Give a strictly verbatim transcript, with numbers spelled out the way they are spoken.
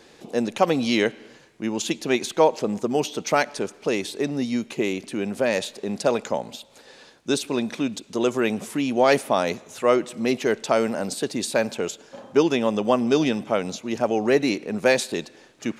In the coming year, we will seek to make Scotland the most attractive place in the U K to invest in telecoms. This will include delivering free Wi-Fi throughout major town and city centres, building on the one million pounds we have already invested to